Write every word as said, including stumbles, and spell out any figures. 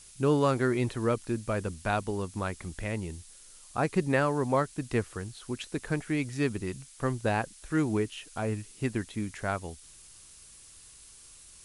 No longer interrupted by the babble of my companion, I could now remark the difference which the country exhibited from that through which I had hitherto travelled.